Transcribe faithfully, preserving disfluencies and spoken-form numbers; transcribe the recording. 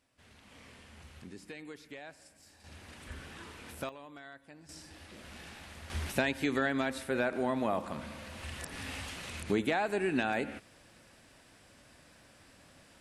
Distinguished guests, fellow Americans, thank you very much for that warm welcome. We gather tonight